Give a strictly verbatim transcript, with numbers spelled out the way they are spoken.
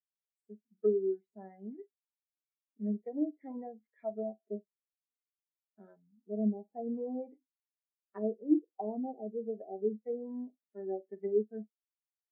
this blue sign. And I'm going to kind of cover up this um, little mess I made. I inked all my edges of everything for like the very first